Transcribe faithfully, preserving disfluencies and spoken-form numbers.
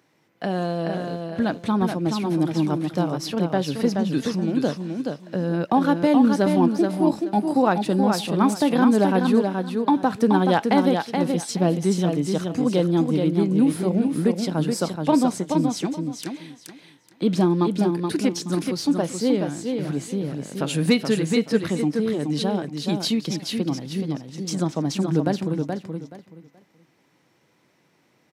Euh, plein, plein d'informations, on y reviendra plus tard sur les pages Facebook de tout le monde. Euh, en rappel, euh, nous avons un concours en cours actuellement sur l'Instagram de la radio, en partenariat avec le Festival Désir Désir. Pour gagner un D V D, nous ferons le tirage au sort pendant cette émission. Et bien maintenant que toutes les petites infos sont passées, je vous laisser, enfin je vais te laisser te présenter déjà qui es-tu, qu'est-ce que tu fais dans la vie, ces petites informations globales pour le global pour le global.